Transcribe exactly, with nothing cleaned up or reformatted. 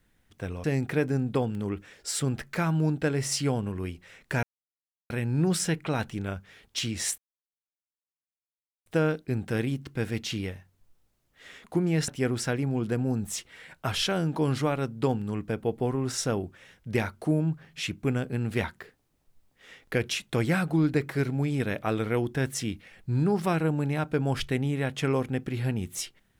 Se încred în Domnul sunt ca muntele Sionului, care nu se clatină, ci stă întărit pe vecie. Cum este Ierusalimul de munți, așa înconjoară Domnul pe poporul său, de acum și până în veac. Căci toiagul de cârmuire al răutății nu va rămânea pe moștenirea celor neprihăniți,